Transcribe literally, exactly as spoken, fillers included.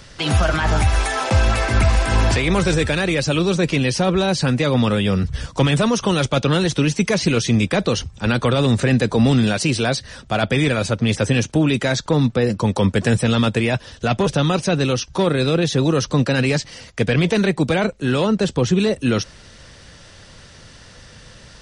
Informado. Seguimos desde Canarias. Saludos de quien les habla, Santiago Morollón. Comenzamos con las patronales turísticas y los sindicatos. Han acordado un frente común en las islas para pedir a las administraciones públicas con, con competencia en la materia la puesta en marcha de los corredores seguros con Canarias que permiten recuperar lo antes posible los